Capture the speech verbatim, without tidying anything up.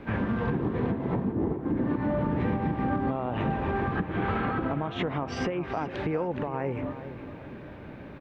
Uh, I'm not sure how safe I feel by